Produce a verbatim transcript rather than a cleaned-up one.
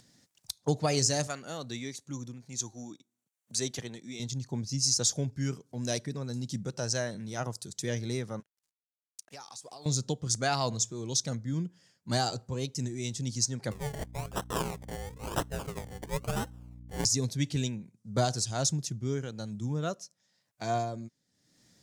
ook wat je zei van oh, de jeugdploegen doen het niet zo goed. Zeker in de U eenentwintig-competities. Dat is gewoon puur omdat ik weet nog dat Nicky Butt dat zei een jaar of twee jaar geleden. Van, ja, als we al onze toppers bijhalen, dan spelen we los kampioen. Maar ja, het project in de U eenentwintig is niet om kampioen. Als die ontwikkeling buitenshuis moet gebeuren, dan doen we dat. Um,